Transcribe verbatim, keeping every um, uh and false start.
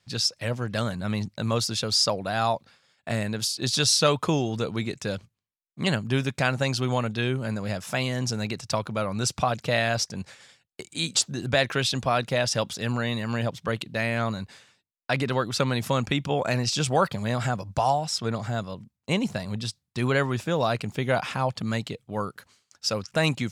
just ever done. I mean, most of the shows sold out, and it's it's just so cool that we get to, you know, do the kind of things we want to do, and that we have fans, and they get to talk about it on this podcast. And each the Bad Christian podcast helps Emery, and Emery helps break it down, and I get to work with so many fun people, and it's just working. We don't have a boss. We don't have a anything. We just do whatever we feel like and figure out how to make it work. So thank you